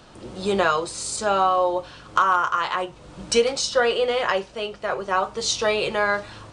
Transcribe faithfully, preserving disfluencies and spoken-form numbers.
you know, so uh, I, I didn't straighten it. I think that without the straightener,